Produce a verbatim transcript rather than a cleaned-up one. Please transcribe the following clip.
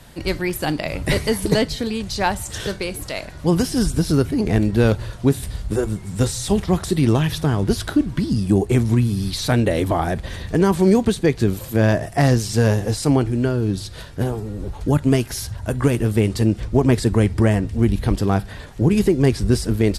every Sunday. It is literally just the best day. Well, this is this is the thing, and uh, with the the Salt Rock City lifestyle, this could be your every Sunday vibe. And now, from your perspective, uh, as uh, as someone who knows uh, what makes a great event and what makes a great brand really come to life, what do you think makes this event